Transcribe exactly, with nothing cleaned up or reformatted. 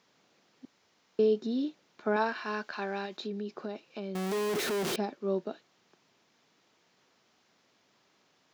Lee Tjin, Prabhakara Jimmy Quek and Loh Choo Kiat Robert